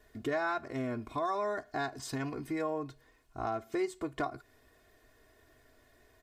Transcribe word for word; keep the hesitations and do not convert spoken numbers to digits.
Gab and Parler at Sam Whitfield. Uh, Facebook dot com